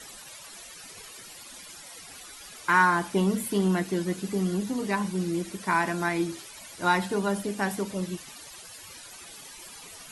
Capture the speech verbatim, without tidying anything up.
Ah, tem sim, Matheus. Aqui tem muito lugar bonito, cara, mas eu acho que eu vou aceitar seu convite.